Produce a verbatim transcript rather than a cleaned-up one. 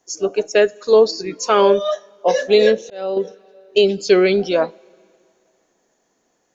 is located close to the town of Lilienfeld in Thuringia.